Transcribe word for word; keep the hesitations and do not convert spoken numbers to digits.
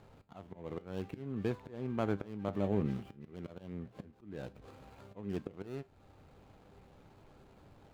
asmo berberarekin beste hainbat eta hainbat lagun, nibelaren entzuleak. Ongi etorri,